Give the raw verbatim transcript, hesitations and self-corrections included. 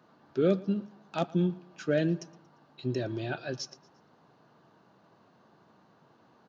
Burton upon Trent in der mehr als